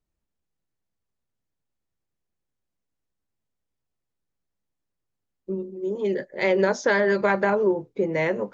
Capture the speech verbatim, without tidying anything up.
Menina, é Nossa Senhora do Guadalupe, né? No